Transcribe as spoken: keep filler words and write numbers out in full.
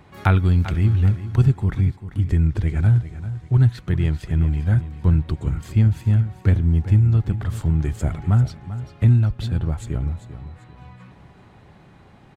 Algo increíble puede ocurrir y te entregará una experiencia en unidad con tu conciencia, permitiéndote profundizar más en la observación.